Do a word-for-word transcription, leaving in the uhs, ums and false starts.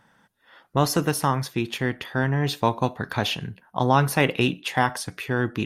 Most of the songs feature Turner's vocal percussion, alongside eight tracks of pure beatbox.